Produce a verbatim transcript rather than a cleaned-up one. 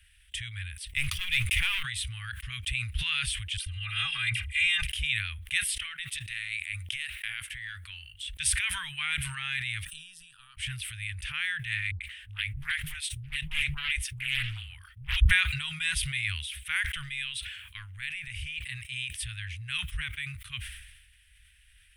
Two minutes, including Calorie Smart, Protein Plus, which is the one I like, and Keto. Get started today and get after your goals. Discover a wide variety of easy options for the entire day, like breakfast, midday bites, and more. No prep, no mess meals. Factor meals are ready to heat and eat, so there's no prepping, cook.